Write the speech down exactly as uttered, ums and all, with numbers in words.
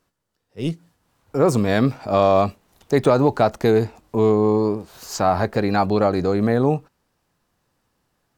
Hej? Rozumiem. Uh, tejto advokátke uh, sa hackeri nabúrali do e-mailu.